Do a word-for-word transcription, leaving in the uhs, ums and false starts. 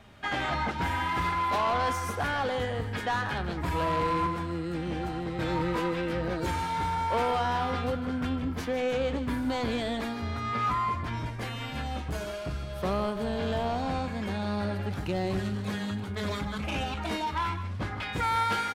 for a solid diamond plate. Oh, I wouldn't trade a million for the loving of the game.